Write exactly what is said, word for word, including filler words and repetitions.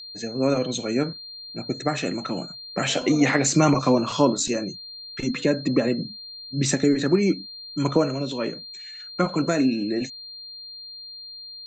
زي الموضوع ده وانا صغير. انا كنت بعشق المكرونه، بعشق اي حاجه اسمها مكرونه خالص يعني. ب- بجد يعني. بيسك- بيسابوا لي مكرونه وانا صغير. باكل بقى ال-